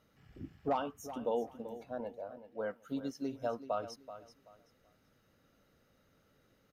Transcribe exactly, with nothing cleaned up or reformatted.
Rights to vote in Canada were previously held by